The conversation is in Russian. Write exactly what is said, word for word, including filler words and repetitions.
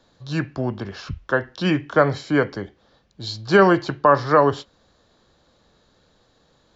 Мозги пудришь, какие конфеты, сделайте пожалуйста.